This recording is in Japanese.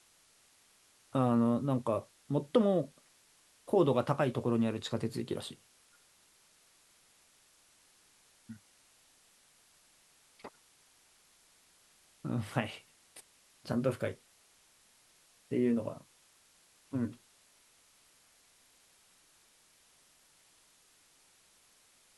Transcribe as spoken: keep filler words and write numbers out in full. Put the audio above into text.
あの、なんか、最も高度が高いところにある地下鉄駅らしい。うん、はい。ちゃんと深いっていうのが。うん。